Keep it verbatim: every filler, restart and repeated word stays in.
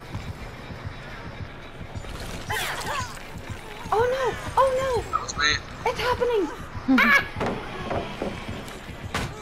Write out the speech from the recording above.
Oh no! Oh no! That was me. It's happening! Ah!